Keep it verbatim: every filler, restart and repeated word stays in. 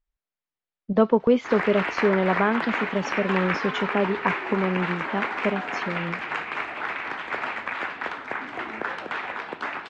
Dopo questa operazione la banca si trasformò in società di accomandita per azioni.